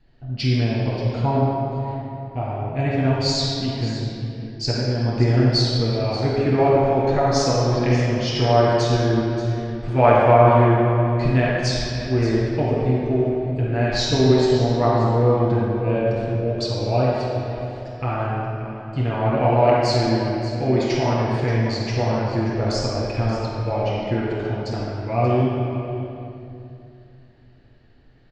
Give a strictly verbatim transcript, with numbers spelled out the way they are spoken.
gmail dot com. Uh, anything else, you can send me on my D Ms, but uh, I hope you like the whole carousel. We aim and strive to provide value, connect with other people and their stories from all around the world and their different walks of life. And you know, I, I like to always try new things and try and do the best that I can to provide you good content and value.